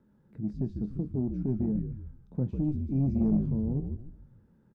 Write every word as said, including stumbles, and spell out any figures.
consists of football trivia questions, easy and hard.